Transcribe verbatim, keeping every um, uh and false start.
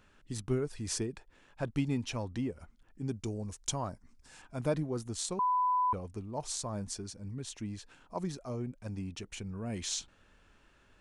His birth, he said, had been in Chaldea in the dawn of time, and that he was the sole of the lost sciences and mysteries of his own and the Egyptian race.